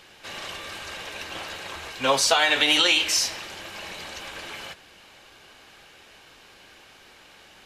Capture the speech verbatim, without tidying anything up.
No sign of any leaks.